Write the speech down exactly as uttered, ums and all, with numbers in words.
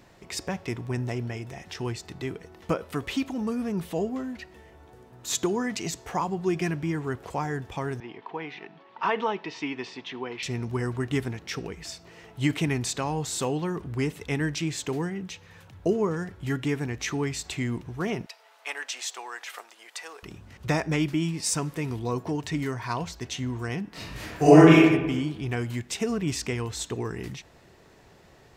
expected when they made that choice to do it. But for people moving forward, storage is probably going to be a required part of the equation. I'd like to see the situation where we're given a choice. You can install solar with energy storage, or you're given a choice to rent energy storage from the utility. That may be something local to your house that you rent, or it could be, you know, utility scale storage.